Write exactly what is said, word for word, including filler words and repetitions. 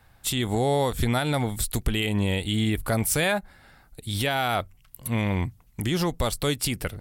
его финального выступления. И в конце я м, вижу простой титр.